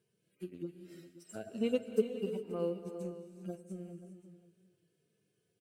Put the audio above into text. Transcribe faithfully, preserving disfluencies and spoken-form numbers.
Så lille klip, vi har med.